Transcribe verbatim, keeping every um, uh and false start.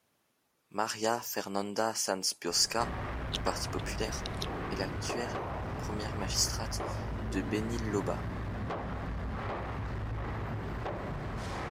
María Fernanda Sanz Biosca, du Parti populaire, est l'actuelle première magistrate de Benilloba.